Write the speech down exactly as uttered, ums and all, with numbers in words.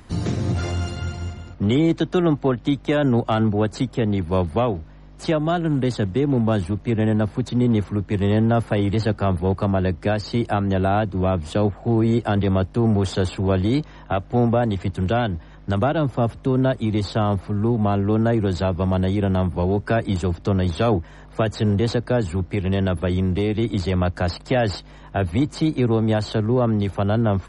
Ny tontolon'ny politika no anomboantsika ny vaovao. Tsy amalo ny resabe momba ny zoam-pirenena fotsiny ny filoham-pirenena fa iresaka amin'ny vahoaka malagasy amin'ny alahady ho avy izao hoy Andriamatoa Moussa Soaly apomba ny fitondrana. Nambara amin'ny fahafotoana iresahan'ny filoha manoloana ireo zava-manahirana amin'ny vahoaka izao fotoana izao fa tsy ny resaka zoam-pirenena vahiny irery izay mahakasika azy. Avitsy ireo miasa loha amin'ny fananana